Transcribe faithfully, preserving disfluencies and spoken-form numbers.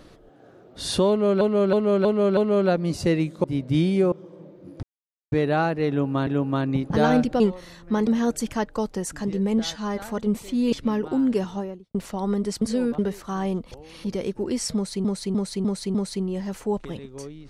Solo, solo, solo, solo, solo la misericordia di Dio Allein die Barmherzigkeit Gottes kann die Menschheit vor den vielmal ungeheuerlichen Formen des Bösen befreien, die der Egoismus in, muss in, muss in, muss in, muss in ihr hervorbringt.